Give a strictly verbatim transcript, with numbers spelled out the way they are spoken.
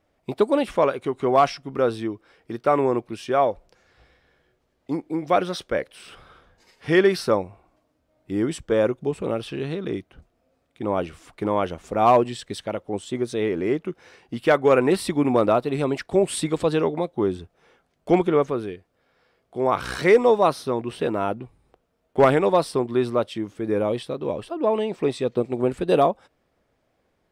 Então, quando a gente fala que eu, que eu acho que o Brasil está num ano crucial, em, em vários aspectos. Reeleição. Eu espero que o Bolsonaro seja reeleito. Que não haja, que não haja fraudes, que esse cara consiga ser reeleito e que agora, nesse segundo mandato, ele realmente consiga fazer alguma coisa. Como que ele vai fazer? Com a renovação do Senado, com a renovação do Legislativo Federal e Estadual. O estadual nem influencia tanto no governo federal.